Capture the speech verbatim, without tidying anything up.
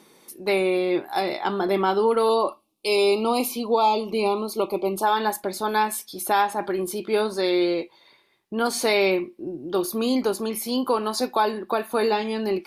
de, de Maduro eh, no es igual, digamos, lo que pensaban las personas quizás a principios de, no sé, dos mil, dos mil cinco, no sé cuál, cuál fue el año en el